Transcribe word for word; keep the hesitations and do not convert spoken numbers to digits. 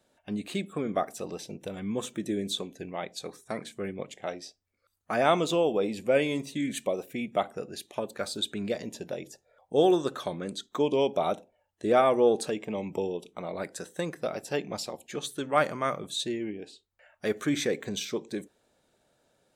and you keep coming back to listen, then I must be doing something right. So thanks very much, guys. I am, as always, very enthused by the feedback that this podcast has been getting to date. All of the comments, good or bad, they are all taken on board, and I like to think that I take myself just the right amount of serious. I appreciate constructive